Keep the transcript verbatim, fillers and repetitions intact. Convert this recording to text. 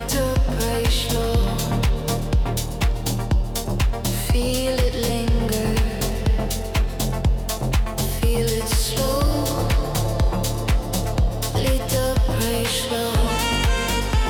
Slow, little slow.